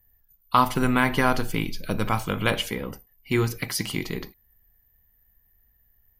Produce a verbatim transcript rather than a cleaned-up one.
After the Magyar defeat at the Battle of Lechfeld, he was executed.